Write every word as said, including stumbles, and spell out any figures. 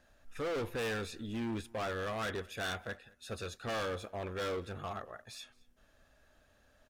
Thoroughfares used by a variety of traffic, such as cars on roads and highways.